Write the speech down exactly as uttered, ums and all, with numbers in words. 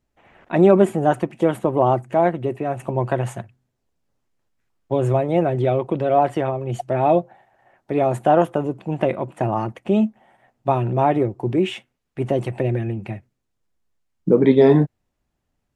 Ani obecné zastupiteľstvo v Látkach v Detvianskom okrese. Pozvanie na diaľku do relácie hlavných správ prijal starosta dotknutej obce Látky, pán Mário Kubiš. Vítajte v priamej linke. Dobrý deň.